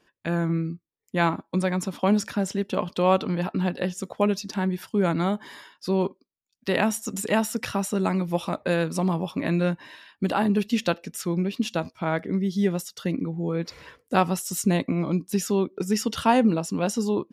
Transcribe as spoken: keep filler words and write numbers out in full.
ähm, ja, unser ganzer Freundeskreis lebt ja auch dort und wir hatten halt echt so Quality Time wie früher, ne? So der erste, das erste krasse lange Woche, äh, Sommerwochenende mit allen durch die Stadt gezogen, durch den Stadtpark, irgendwie hier was zu trinken geholt, da was zu snacken und sich so, sich so treiben lassen, weißt du, so